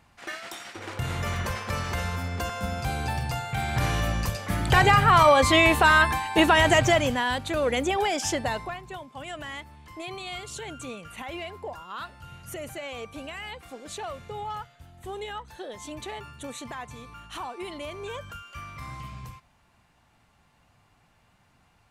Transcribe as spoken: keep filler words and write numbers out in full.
大家好，我是玉芳。玉芳要在这里呢，祝人间卫视的观众朋友们年年顺景，财源广，岁岁平安，福寿多，福牛贺新春，诸事大吉，好运连年。